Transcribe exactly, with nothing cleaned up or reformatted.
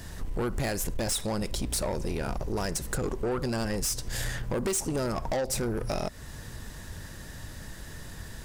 WordPad is the best one. It keeps all the uh, lines of code organized. We're basically going to alter uh,